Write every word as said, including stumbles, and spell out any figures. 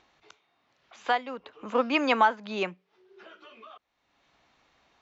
салют вруби мне мозги